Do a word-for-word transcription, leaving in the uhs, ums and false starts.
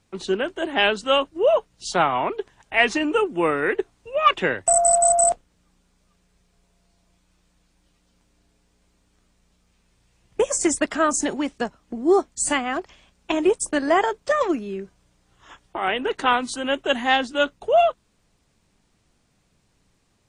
consonant that has the W sound, as in the word water. This is the consonant with the W sound, and it's the letter W. Find the consonant that has the Q